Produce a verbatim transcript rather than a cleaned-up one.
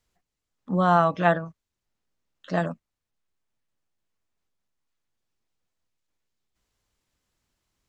Wow, claro, claro.